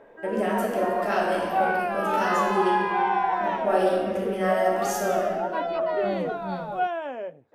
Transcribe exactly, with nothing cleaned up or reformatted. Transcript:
Gravidanza che accade in quel caso lì, non puoi incriminare la persona.